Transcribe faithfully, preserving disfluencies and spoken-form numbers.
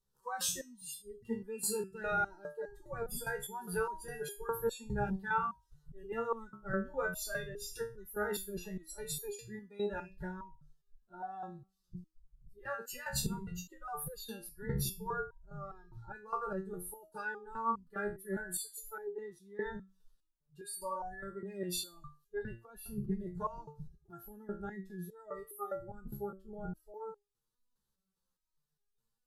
questions, you can visit, uh, I've got two websites. One's alexander sport fishing dot com, and the other one, our new website is strictly for ice fishing. It's ice fish green bay dot com. Um, if you have a chance, you know, get your kid out fishing. It's a great sport. Um, I love it. I do it full time now. Guide three hundred sixty-five days a year. Just about out here every day. So if you have any questions, give me a call. My phone number is nine two zero, eight five one, four two one four.